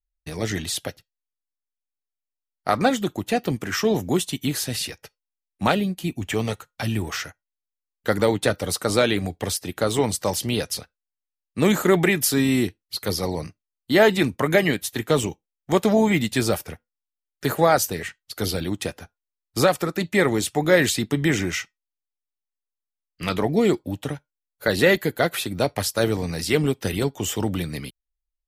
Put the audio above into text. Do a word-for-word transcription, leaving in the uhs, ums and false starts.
и ложились спать. Однажды к утятам пришел в гости их сосед, маленький утенок Алеша. Когда утята рассказали ему про стрекозу, он стал смеяться. «Ну и храбрецы!» — сказал он. «Я один прогоню эту стрекозу. Вот и вы увидите завтра». «Ты хвастаешь», — сказали утята. «Завтра ты первый испугаешься и побежишь». На другое утро хозяйка, как всегда, поставила на землю тарелку с рубленными